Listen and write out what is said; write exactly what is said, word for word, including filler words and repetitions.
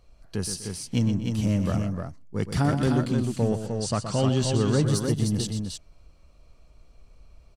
in, in Canberra. Canberra. We're, We're currently, currently looking, looking for psychologists who are registered in the